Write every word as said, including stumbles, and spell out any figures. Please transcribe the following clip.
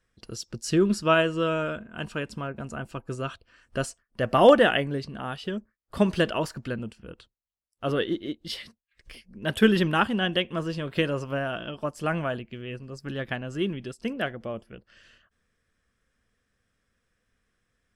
Das beziehungsweise, einfach jetzt mal ganz einfach gesagt, dass der Bau der eigentlichen Arche komplett ausgeblendet wird. Also ich, ich natürlich im Nachhinein denkt man sich, okay, das wäre rotzlangweilig gewesen, das will ja keiner sehen, wie das Ding da gebaut wird.